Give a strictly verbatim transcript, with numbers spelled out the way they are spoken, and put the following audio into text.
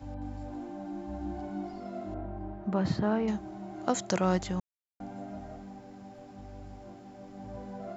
босая авторадио.